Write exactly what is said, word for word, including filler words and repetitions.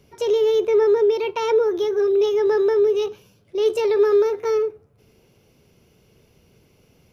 चली गई तो मम्मा मेरा टाइम हो गया घूमने का, मम्मा मुझे ले चलो मम्मा। कहाँ